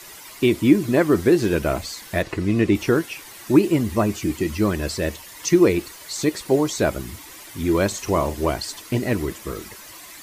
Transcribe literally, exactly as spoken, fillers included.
If you've never visited us at Community Church, we invite you to join us at two eight six four seven U S twelve West in Edwardsburg.